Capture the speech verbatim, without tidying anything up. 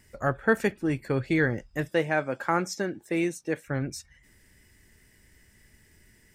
are perfectly coherent if they have a constant phase difference